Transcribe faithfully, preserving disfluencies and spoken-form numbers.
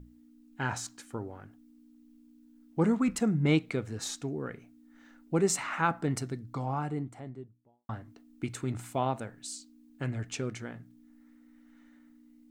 asked for one. What are we to make of this story? What has happened to the God-intended bond between fathers and their children?